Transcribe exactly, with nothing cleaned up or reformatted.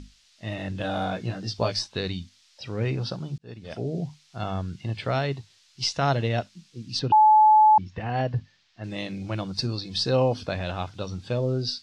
And, uh, you know, this bloke's thirty-three or something, thirty-four, yeah. um, in a trade. He started out, he sort of his dad, and then went on the tools himself. They had half a dozen fellas.